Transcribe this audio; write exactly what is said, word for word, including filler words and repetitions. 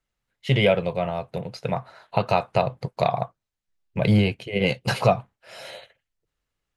種類あるのかなと思ってて、まあ、博多とか、まあ、家系とか、